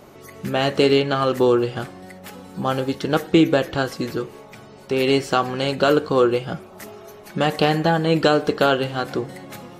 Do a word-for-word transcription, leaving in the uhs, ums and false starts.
मैं तेरे नाल बोल रहा। मन विच नप्पी बैठा सी जो तेरे सामने गल खोल रहा। मैं कहंदा नहीं गलत कर रहा तू,